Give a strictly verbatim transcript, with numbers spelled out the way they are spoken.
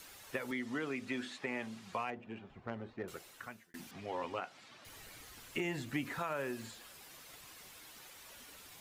that we really do stand by judicial supremacy as a country, more or less, is because